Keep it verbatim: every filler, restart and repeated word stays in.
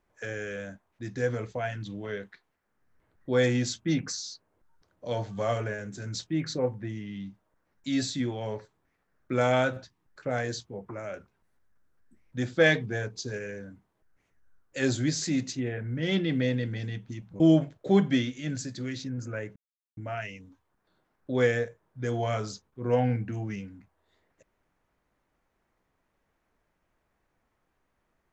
uh, The Devil Finds Work, where he speaks of violence and speaks of the issue of blood cries for blood. The fact that uh, as we sit here, many, many, many people who could be in situations like mine, where there was wrongdoing,